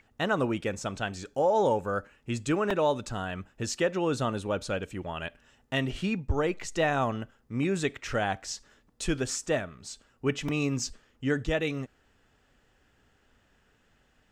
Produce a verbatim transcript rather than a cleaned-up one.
and on the weekend sometimes. He's all over. He's doing it all the time. His schedule is on his website if you want it. And he breaks down music tracks to the stems, which means you're getting